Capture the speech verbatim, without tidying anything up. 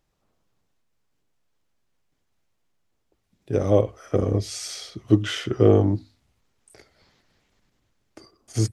Ja, ja, es ist wirklich, ähm das ist